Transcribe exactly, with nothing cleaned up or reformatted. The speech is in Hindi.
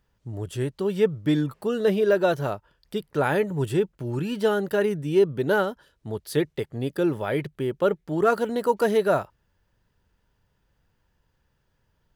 मुझे तो ये बिलकुल नहीं लगा था कि क्लाइंट मुझे पूरी जानकारी दिए बिना मुझसे टेक्निकल व्हाइट पेपर पूरा करने को कहेगा।